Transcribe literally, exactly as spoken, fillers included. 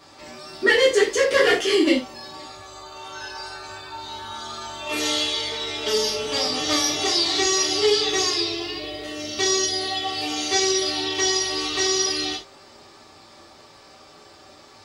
मैंने चक चक कर रखे हैं।